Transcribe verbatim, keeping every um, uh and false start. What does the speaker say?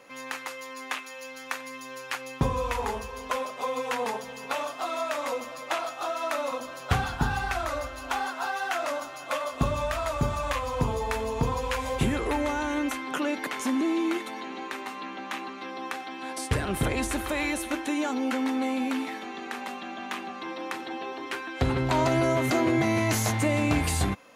Face to face with the younger me. All of the mistakes